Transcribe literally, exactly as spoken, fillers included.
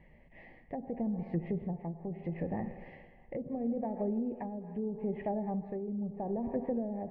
دست کم بیست و شش نفر کشته شدند. اسماعیل بقایی از دو کشور همسایه مسلح به سلاح